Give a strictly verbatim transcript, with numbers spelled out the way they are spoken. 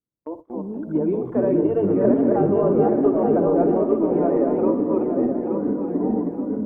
Y había un carabinero que había estado abierto con la